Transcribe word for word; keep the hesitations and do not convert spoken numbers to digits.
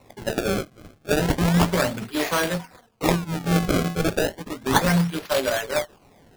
nucleophile है, nucleophile आएगा